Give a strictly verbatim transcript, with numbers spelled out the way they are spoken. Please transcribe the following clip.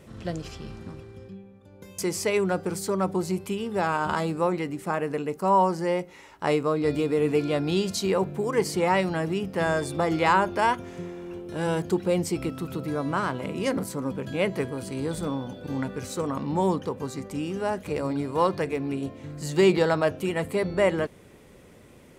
planifié. No? Se sei una persona positiva, hai voglia di fare delle cose, hai voglia di avere degli amici, oppure se hai una vita sbagliata, eh, tu pensi che tutto ti va male. Io non sono per niente così, io sono una persona molto positiva, che ogni volta che mi sveglio la mattina, che bella.